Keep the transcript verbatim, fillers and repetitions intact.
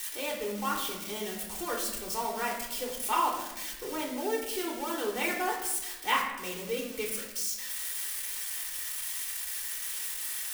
They had been watching, and of course it was all right to kill Father, but when Lloyd killed one of their bucks, that made a big difference.